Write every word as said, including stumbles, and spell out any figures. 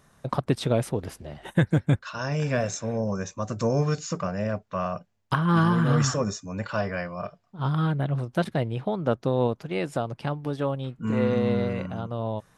勝手違いそうですね。海外そうです。また動物とかね、やっぱ、いろいろいそうあですもんね、海外は。あ、ああ、なるほど。確かに日本だと、とりあえずあの、キャンプ場に行っうーて、あん。の、